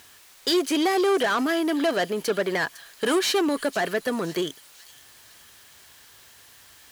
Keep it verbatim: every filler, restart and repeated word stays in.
ఈ జిల్లాలో రామాయణంలో వర్ణించబడిన ఋష్యమూక పర్వతం ఉంది.